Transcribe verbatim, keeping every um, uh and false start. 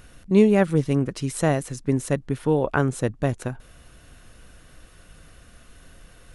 Nearly everything that he says has been said before and said better.